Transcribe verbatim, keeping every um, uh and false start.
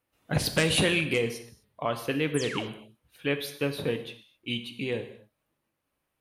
A special guest or celebrity flips the switch each year.